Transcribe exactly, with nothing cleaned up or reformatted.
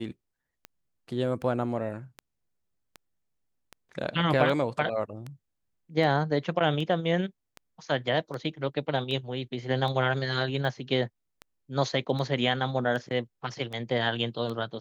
que yo me pueda enamorar. Que, No, no, que algo para, me gusta, para, la verdad. ya, de hecho para mí también, o sea, ya de por sí creo que para mí es muy difícil enamorarme de alguien, así que no sé cómo sería enamorarse fácilmente de alguien todo el rato.